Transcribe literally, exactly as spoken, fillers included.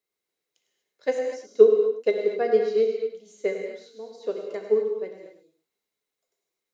Presque aussitôt, quelques pas légers glissèrent doucement sur les carreaux du palier.